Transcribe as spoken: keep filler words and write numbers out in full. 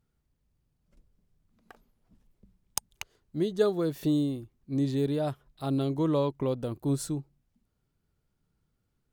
Mijam wefin nigeria anangola oklo dan kunsu